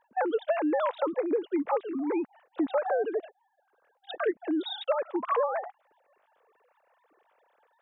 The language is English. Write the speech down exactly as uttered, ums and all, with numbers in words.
understand now something that's been puzzling me since I heard of it. Straight and stifled cry.